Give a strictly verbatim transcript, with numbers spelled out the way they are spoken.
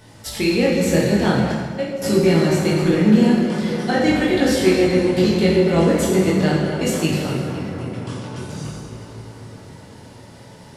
Australia ਦੀ ਸਰਹੱਦਾਂ ਸੂਬਿਆਂ ਵਾਸਤੇ ਖੁੱਲ੍ਹਣਗੀਆਂ ਅਤੇ ਕ੍ਰਿਕਟ ਆਸਟ੍ਰੇਲੀਆ ਦੇ ਮੁਖੀ ਕੇਵਿਨ ਰੌਬਰਟਸ ਨੇ ਦਿੱਤਾ ਇਸਤੀਫਾ।